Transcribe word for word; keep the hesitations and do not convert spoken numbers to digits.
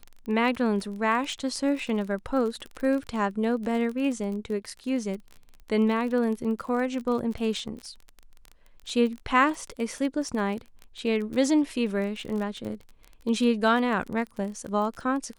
Magdalene's rash assertion of her post proved to have no better reason to excuse it than Magdalene's incorrigible impatience. She had passed a sleepless night, she had risen feverish and wretched, and she had gone out reckless of all consequence